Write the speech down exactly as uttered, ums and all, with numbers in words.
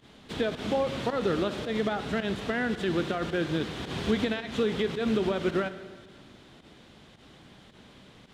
Step further, let's think about transparency with our business. We can actually give them the web address